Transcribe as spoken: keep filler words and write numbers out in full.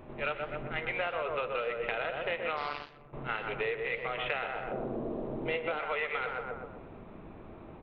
گرفتنگی در آزادراه کرج تهران، محدوده پیکان شهر، محورهای مذهب